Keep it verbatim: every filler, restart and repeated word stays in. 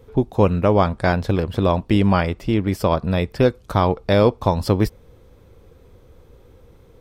ผู้คนระหว่างการเฉลิมฉลองปีใหม่ที่รีสอร์ทในเทือกเขาแอลป์ของสวิส